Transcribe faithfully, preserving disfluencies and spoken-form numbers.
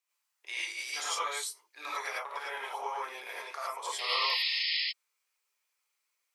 Y no solo es lo que te aporta en el juego y en el campo, sino